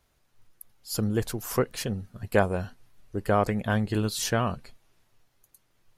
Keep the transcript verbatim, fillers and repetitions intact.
Some little friction, I gather, regarding Angula's shark.